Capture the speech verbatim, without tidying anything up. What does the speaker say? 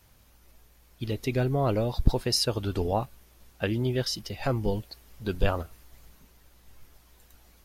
Il est également alors professeur de droit à l'université Humboldt de Berlin.